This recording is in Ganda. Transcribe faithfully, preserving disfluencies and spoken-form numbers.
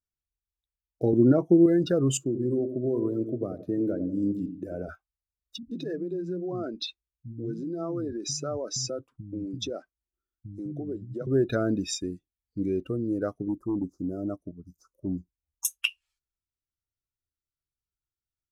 Olunaku lw'enkya lusuubirwa okuba olw'enkuba ate nga nnyingi ddala. Kiteeberezebwa nti bwe zinaawerera essaawa ssatu ku nkya, enkuba ejja kuba etandise ng'etonnyera ku bitundu kinaana ku buli kikumi.